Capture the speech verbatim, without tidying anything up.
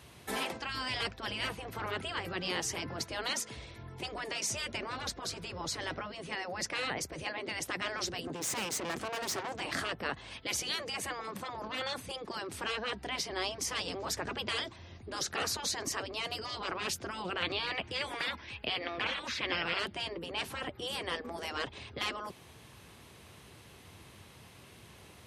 Dentro de la actualidad informativa hay varias eh, cuestiones. cincuenta y siete nuevos positivos en la provincia de Huesca, especialmente destacan los veintiséis en la zona de salud de Jaca. Le siguen diez en Monzón Urbano, cinco en Fraga, tres en Aínsa y en Huesca Capital, dos casos en Sabiñánigo, Barbastro, Grañán y uno en Graus, en Albarate, en Binéfar y en Almudévar. La evolución